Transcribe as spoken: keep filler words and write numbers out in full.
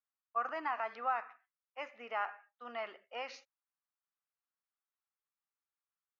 Ordenagailuak ez dira tunel